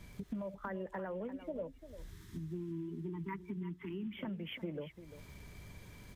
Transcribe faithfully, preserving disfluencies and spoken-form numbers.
לסמוך על, על ההורים שלו ולדעת שהם נמצאים שם בשבילו.